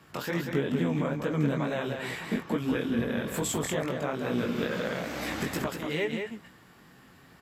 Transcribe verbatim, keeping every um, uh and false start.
تقريبا اليوم تممنا على كل الفصول كامله تاع الاتفاقيه هذه.